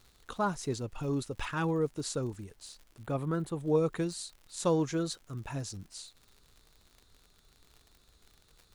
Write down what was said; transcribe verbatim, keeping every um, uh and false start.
classes opposed the power of the Soviets, the government of workers, soldiers and peasants.